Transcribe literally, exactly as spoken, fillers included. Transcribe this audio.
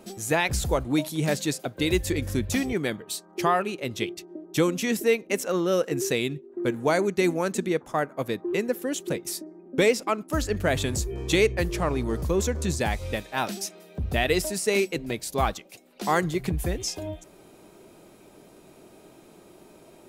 Zack's squad wiki has just updated to include two new members, Charlie and Jade. Don't you think it's a little insane? But why would they want to be a part of it in the first place? Based on first impressions, Jade and Charlie were closer to Zack than Alex. That is to say, it makes logic. Aren't you convinced?